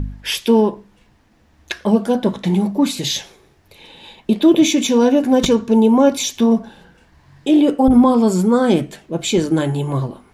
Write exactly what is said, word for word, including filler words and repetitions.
что локоток-то не укусишь. И тут еще человек начал понимать, что или он мало знает, вообще знаний мало,